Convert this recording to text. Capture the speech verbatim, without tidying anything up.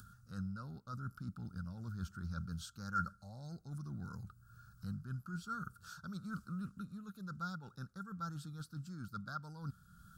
And no other people in all of history have been scattered all over the world and been preserved. I mean, you, you look in the Bible, and everybody's against the Jews. The Babylonians.